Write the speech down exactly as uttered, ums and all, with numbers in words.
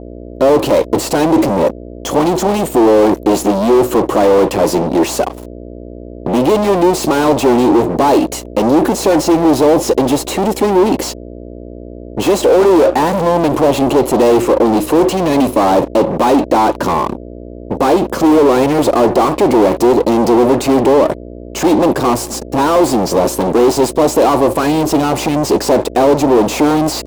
Okay, it's time to commit. twenty twenty-four is the year for prioritizing yourself. Begin your new smile journey with Byte, and you could start seeing results in just two to three weeks. Just order your at-home impression kit today for only fourteen ninety-five at byte dot com. Byte clear aligners are doctor-directed and delivered to your door. Treatment costs thousands less than braces, plus they offer financing options, accept eligible insurance,